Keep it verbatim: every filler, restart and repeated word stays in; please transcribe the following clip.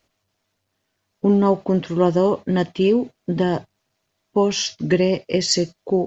Un nou controlador natiu de PostgreSQL